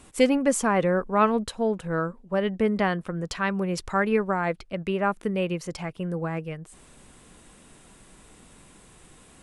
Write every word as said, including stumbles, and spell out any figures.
Sitting beside her, Ronald told her what had been done from the time when his party arrived and beat off the natives attacking the wagons.